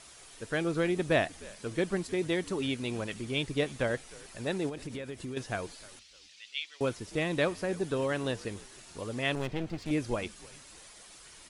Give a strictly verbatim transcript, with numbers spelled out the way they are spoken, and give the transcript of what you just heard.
The friend was ready to bet, so Gudbrand stayed there till evening when it began to get dark, and then they went together to his house. The neighbor was to stand outside the door and listen, while the man went in to see his wife.